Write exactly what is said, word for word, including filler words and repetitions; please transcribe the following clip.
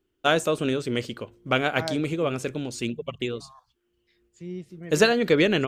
Ah, Estados Unidos y México. Van a- aquí Ah, en México van a ser como cinco partidos. sí, sí me Es el vi. año que viene, ¿no?